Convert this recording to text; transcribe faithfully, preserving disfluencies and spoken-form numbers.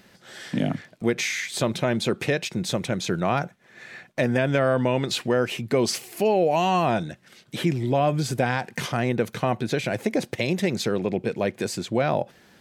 Yeah. Which sometimes are pitched and sometimes they're not. And then there are moments where he goes full on. He loves that kind of composition. I think his paintings are a little bit like this as well.